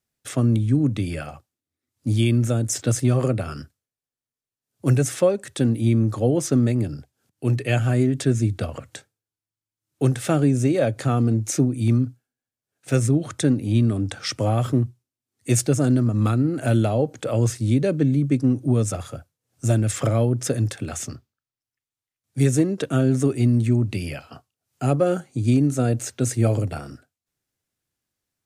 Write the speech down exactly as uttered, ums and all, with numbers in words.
von Judäa, jenseits des Jordan. Und es folgten ihm große Mengen, und er heilte sie dort. Und Pharisäer kamen zu ihm, versuchten ihn und sprachen: Ist es einem Mann erlaubt, aus jeder beliebigen Ursache seine Frau zu entlassen? Wir sind also in Judäa, aber jenseits des Jordan.